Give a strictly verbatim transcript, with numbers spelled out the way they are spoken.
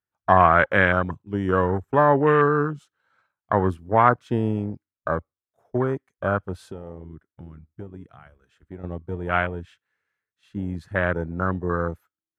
I am Leo Flowers. I was watching a quick episode on Billie Eilish. If you don't know Billie Eilish, she's had a number of